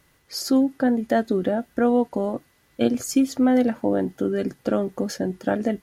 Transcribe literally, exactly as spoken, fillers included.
Su candidatura provocó el cisma de la juventud del tronco central del partido.